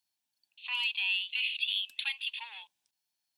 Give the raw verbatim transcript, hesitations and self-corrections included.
Friday, fifteen twenty-four.